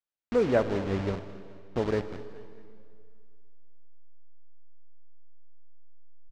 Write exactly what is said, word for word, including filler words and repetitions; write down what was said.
Y ya voy a yo sobre eso.